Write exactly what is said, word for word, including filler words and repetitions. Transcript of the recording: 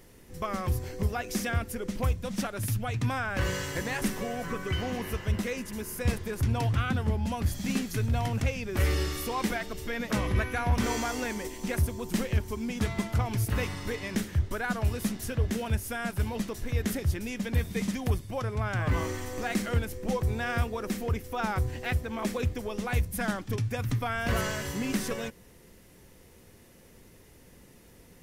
Bombs who light shine to the point they'll try to swipe mine. And that's cool cause the rules of engagement says there's no honor amongst thieves and known haters. So I back up in it like I don't know my limit. Guess it was written for me to become snake bitten. But I don't listen to the warning signs and most will pay attention even if they do it's borderline. Black Ernest Borg nine with a forty-five, acting my way through a lifetime till death finds me chilling.